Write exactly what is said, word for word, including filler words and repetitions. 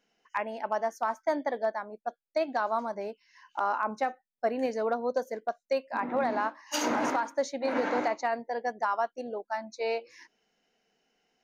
आणि अबाधा स्वास्थ्य अंतर्गत आम्ही प्रत्येक गावामध्ये आमच्या परीने जेवढं होत असेल प्रत्येक आठवड्याला स्वास्थ्य शिबिर घेतो. त्याच्या अंतर्गत गावातील लोकांचे